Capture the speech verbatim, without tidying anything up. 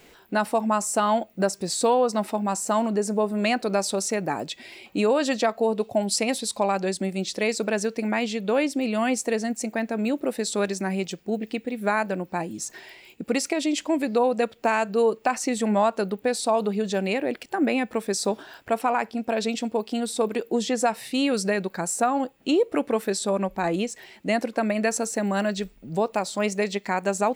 na formação das pessoas, na formação, no desenvolvimento da sociedade. E hoje, de acordo com o Censo Escolar dois mil e vinte e três, o Brasil tem mais de dois milhões trezentos e cinquenta mil professores na rede pública e privada no país. E por isso que a gente convidou o deputado Tarcísio Mota, do PSOL do Rio de Janeiro, ele que também é professor, para falar aqui para a gente um pouquinho sobre os desafios da educação e para o professor no país, dentro também dessa semana de votações dedicadas ao